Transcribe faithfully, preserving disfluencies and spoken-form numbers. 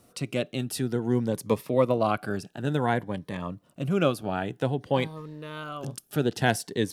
to get into the room that's before the lockers, and then the ride went down. And who knows why? The whole point oh, no. for the test is